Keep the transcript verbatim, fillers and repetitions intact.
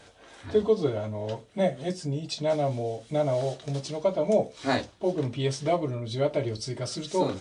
ということであの、ね、エスにひゃくじゅうなな もななをお持ちの方も、はい、ポークの ピーエスダブリュー のじゅうあたりを追加すると